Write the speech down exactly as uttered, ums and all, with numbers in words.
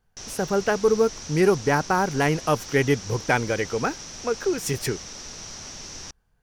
सफलतापूर्वक मेरो व्यापार लाइन अफ क्रेडिट भुक्तान गरेकोमा म खुसी छु।